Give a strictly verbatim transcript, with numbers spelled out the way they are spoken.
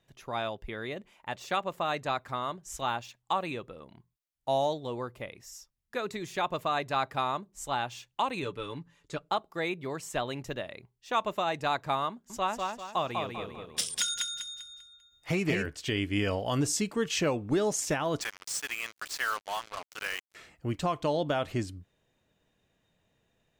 the trial period, at shopify.com slash audioboom. All lowercase. Go to shopify.com slash audioboom to upgrade your selling today. Shopify.com slash audioboom. Hey there, it's Jay Veal. On The Secret Show, Will Salatin is sitting in for Sarah Longwell today. And we talked all about his